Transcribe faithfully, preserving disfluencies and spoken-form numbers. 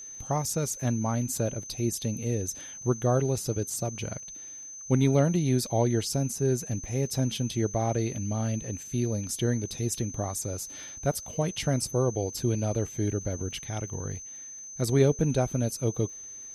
process and mindset of tasting is, regardless of its subject. When you learn to use all your senses and pay attention to your body and mind and feelings during the tasting process, that's quite transferable to another food or beverage category. As we open Definite's Oko